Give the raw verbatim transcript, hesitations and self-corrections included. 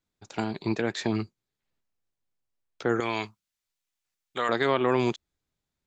nuestra interacción. Pero la verdad que valoro mucho